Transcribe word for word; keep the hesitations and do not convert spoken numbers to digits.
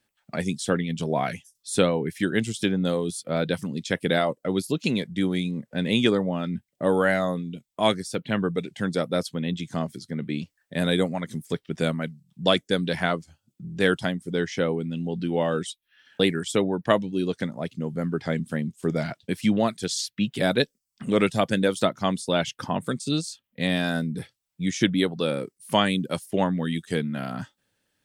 I think starting in July. So if you're interested in those, uh, definitely check it out. I was looking at doing an Angular one around August, September, but it turns out that's when NGConf is going to be. And I don't want to conflict with them. I'd like them to have their time for their show, and then we'll do ours later. So we're probably looking at like November timeframe for that. If you want to speak at it, go to topendevs.com slash conferences, and you should be able to find a form where you can uh,